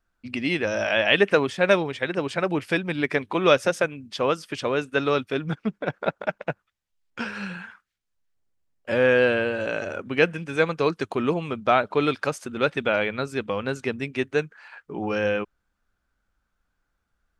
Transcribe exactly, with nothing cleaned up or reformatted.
الجديدة عيلة أبو شنب ومش عيلة أبو شنب، والفيلم اللي كان كله أساسا شواذ في شواذ ده اللي هو الفيلم. آه، بجد انت زي ما انت قلت كلهم من بع... كل الكاست دلوقتي بقى ناس بقوا ناس جامدين جدا.